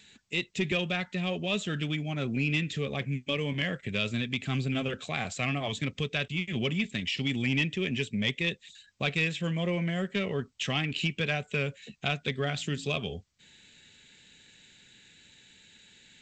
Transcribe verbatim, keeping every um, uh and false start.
it to go back to how it was, or do we want to lean into it like Moto America does and it becomes another class? I don't know. I was going to put that to you. What do you think? Should we lean into it and just make it like it is for Moto America, or try and keep it at the at the grassroots level?